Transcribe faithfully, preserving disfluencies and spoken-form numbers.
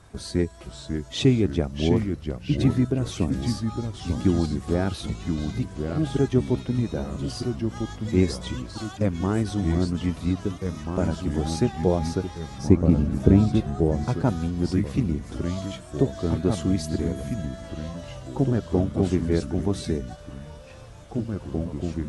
Você, você cheia de amor, cheia de amor e de vibrações, e, de vibrações, e que o universo que o universo cubra de oportunidades. Cubra de oportunidades. Este é mais um este ano de vida é para que um você possa vida, é seguir em frente a caminho do infinito, frente, tocando a sua estrela. Infinito, Como é bom conviver com você. Como é bom conviver.